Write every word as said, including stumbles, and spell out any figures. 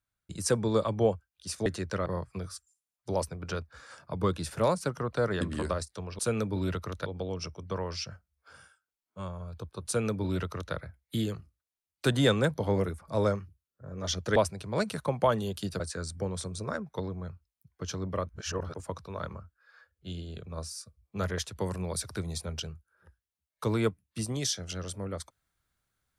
І це були або якісь волонтери, в них власний бюджет, або якісь фріланс-рекрутери, як продасть, тому що це не були рекрутери, Глобалоджику дорожче. А, тобто це не були рекрутери. І тоді я не поговорив, але наші три власники маленьких компаній, які тягаються з бонусом за найм, коли ми почали брати що по факту найма, і в нас нарешті повернулася активність на джин. Коли я пізніше вже розмовляв з